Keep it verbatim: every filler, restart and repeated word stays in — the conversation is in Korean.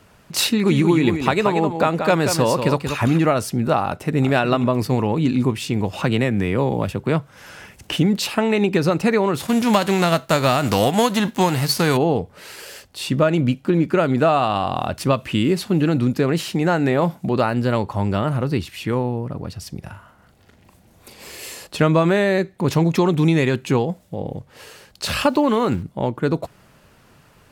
칠구이구일 님, 밖이 너무 깜깜해서 계속 밤인 줄 알았습니다. 테디님의 알람 방송으로 일곱 시인 거 확인했네요 하셨고요. 김창래님께서는 테디 오늘 손주 마중 나갔다가 넘어질 뻔했어요. 집안이 미끌미끌합니다. 집 앞이 손주는 눈 때문에 신이 났네요. 모두 안전하고 건강한 하루 되십시오 라고 하셨습니다. 지난밤에 전국적으로 눈이 내렸죠. 어, 차도는 어, 그래도